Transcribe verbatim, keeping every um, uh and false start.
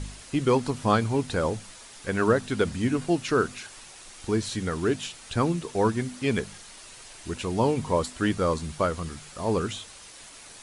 He built a fine hotel and erected a beautiful church, placing a rich toned organ in it, which alone cost three thousand five hundred dollars.